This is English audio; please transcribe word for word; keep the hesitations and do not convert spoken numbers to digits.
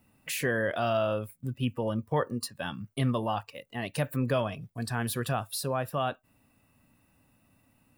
picture of the people important to them in the locket, and it kept them going when times were tough. So I thought,